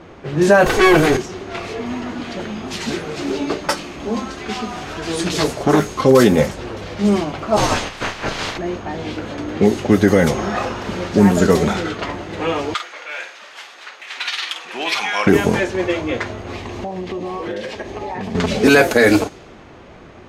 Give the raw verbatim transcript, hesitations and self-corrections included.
These are favorite. これかわいいね。うん、かわいい。お、これでかいの。温度でかくなる。本当だ。eleven